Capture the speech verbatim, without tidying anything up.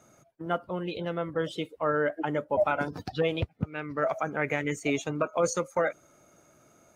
not only in a membership or ano po, parang joining a member of an organization, but also for